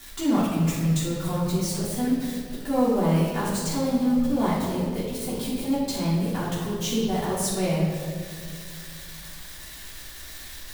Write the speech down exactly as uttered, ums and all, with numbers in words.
Do not enter into a contest with him, but go away after telling him politely that you think you can obtain the article cheaper elsewhere.